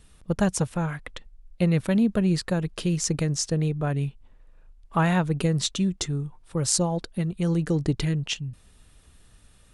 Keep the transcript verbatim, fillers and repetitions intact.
But that's a fact. And if anybody's got a case against anybody, I have against you two for assault and illegal detention.